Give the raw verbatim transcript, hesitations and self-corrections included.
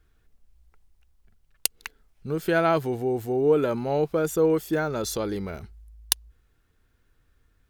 Nufiala vovovowo le Mawu ƒe sewo fiam le sɔlime.